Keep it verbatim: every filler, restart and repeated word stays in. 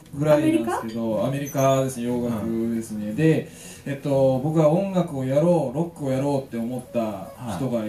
ぐらいなんですけど、アメリカですね、洋楽ですね。で、えっと、僕は音楽をやろう、ロックをやろうって思った人が